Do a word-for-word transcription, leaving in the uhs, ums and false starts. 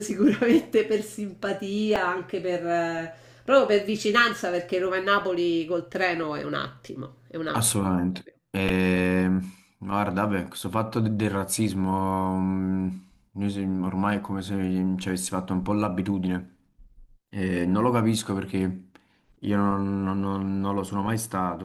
sicuramente per simpatia, anche per, eh, proprio per vicinanza, perché Roma e Napoli col treno è un attimo, è un attimo. Assolutamente. E, guarda, vabbè, questo fatto de- del razzismo, mh, noi se- ormai è come se ci avessi fatto un po' l'abitudine. E non lo capisco perché io non, non- non- non lo sono mai stato.